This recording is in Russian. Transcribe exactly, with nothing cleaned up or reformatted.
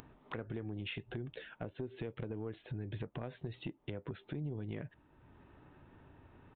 проблему нищеты, отсутствие продовольственной безопасности и опустынивания